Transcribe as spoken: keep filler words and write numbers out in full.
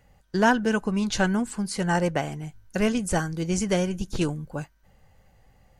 L'albero comincia a non funzionare bene, realizzando i desideri di chiunque.